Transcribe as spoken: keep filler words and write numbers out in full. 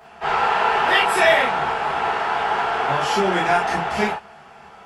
It's in! Well, surely that complete...